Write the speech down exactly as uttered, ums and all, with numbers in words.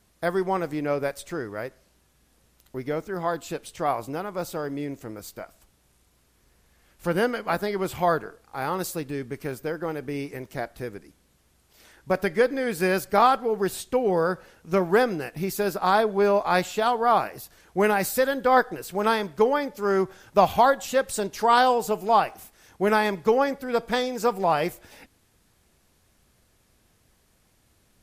Every one of you know that's true, right? We go through hardships, trials. None of us are immune from this stuff. For them, I think it was harder. I honestly do, because they're going to be in captivity. But the good news is God will restore the remnant. He says, I will, I shall rise. When I sit in darkness, when I am going through the hardships and trials of life, when I am going through the pains of life,